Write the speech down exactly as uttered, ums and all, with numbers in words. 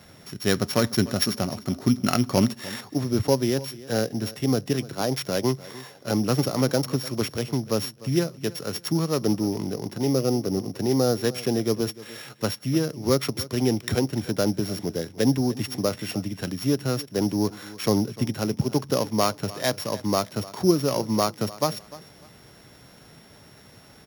sehr überzeugt sind, dass es dann auch beim Kunden ankommt. Uwe, bevor wir jetzt äh, in das Thema direkt reinsteigen, ähm, lass uns einmal ganz kurz darüber sprechen, was dir jetzt als Zuhörer, wenn du eine Unternehmerin, wenn du ein Unternehmer, Selbstständiger bist, was dir Workshops bringen könnten für dein Businessmodell. Wenn du dich zum Beispiel schon digitalisiert hast, wenn du schon digitale Produkte auf dem Markt hast, Apps auf dem Markt hast, Kurse auf dem Markt hast, was